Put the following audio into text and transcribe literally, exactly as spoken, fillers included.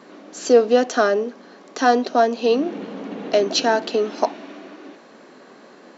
Sylvia Tan Tan Thuan Heng and Chia Keng Hock